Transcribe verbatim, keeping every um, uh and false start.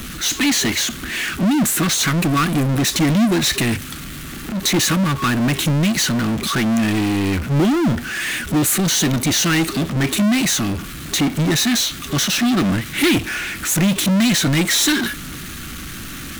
SpaceX. Og min første tanke var, at hvis de alligevel skal til samarbejde med kineserne omkring øh, månen, hvorfor sender de så ikke op med kinesere til I S S? Og så slår det mig, hey, fordi kineserne ikke selv